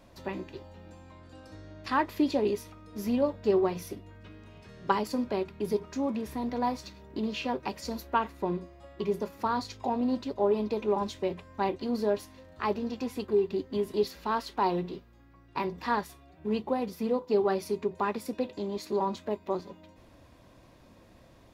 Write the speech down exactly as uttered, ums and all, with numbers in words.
transparently. Third feature is zero K Y C. BisonPay is a true decentralized initial exchange platform. It is the first community-oriented launchpad where users' identity security is its first priority, and thus required zero K Y C to participate in its launchpad project.